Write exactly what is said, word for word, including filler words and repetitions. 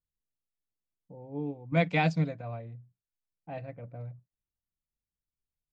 ओ मैं कैश में लेता भाई, ऐसा करता मैं।